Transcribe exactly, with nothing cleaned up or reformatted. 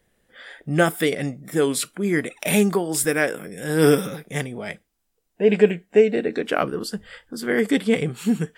nothing, and those weird angles that I, ugh, anyway. They did a good, they did a good job. It was a, it was a very good game.